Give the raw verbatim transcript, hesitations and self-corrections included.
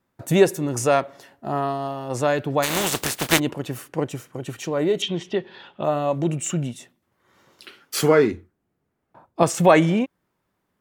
ответственных за, за эту войну, за преступления против, против, против человечности, будут судить. Свои? А свои.